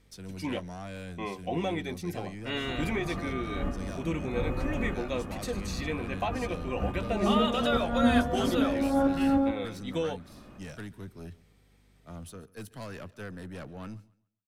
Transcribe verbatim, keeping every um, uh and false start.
중력, 응, 엉망이 된 팀 상황. 음. 요즘에 이제 그 보도를 보면은 클럽이 뭔가 피치에서 지시를 했는데 파비뉴가 그걸 어겼다는 아 맞아요. 네, 봤어요. 응, 이거